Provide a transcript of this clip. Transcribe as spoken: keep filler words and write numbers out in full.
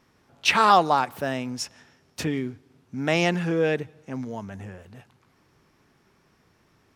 childlike things to manhood and womanhood.